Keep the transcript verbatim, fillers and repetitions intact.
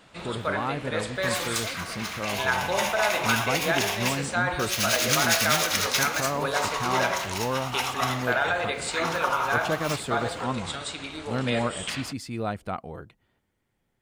cuarenta y tres pesos en la compra de materiales necesarios para llevar a cabo el programa Escuela Segura, que implementará la dirección de la Unidad Municipal de Protección Civil y Bomberos. Learn more at c c c life dot org.